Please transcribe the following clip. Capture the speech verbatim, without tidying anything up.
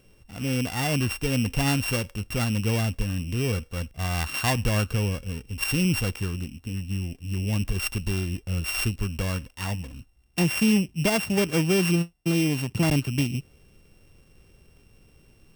I mean, I understand the concept of trying to go out there and do it, but uh, how dark? Uh, it seems like you're, you you want this to be a super dark album. And see, that's what originally was a plan to be.